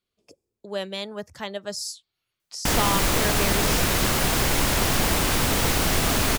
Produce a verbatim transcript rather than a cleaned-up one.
women with kind of a soft or very